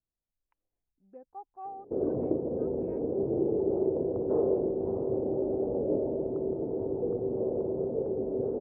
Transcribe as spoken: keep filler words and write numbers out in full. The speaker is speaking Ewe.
Gbe kɔkɔwo to ɖe sɔgbea dzi.